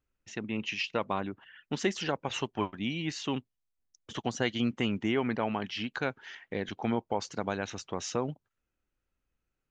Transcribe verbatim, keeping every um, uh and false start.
esse ambiente de trabalho. Não sei se tu já passou por isso, se tu consegue entender ou me dar uma dica, é, de como eu posso trabalhar essa situação.